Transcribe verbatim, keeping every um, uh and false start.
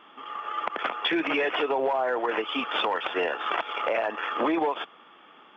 to the edge of the wire where the heat source is. And we will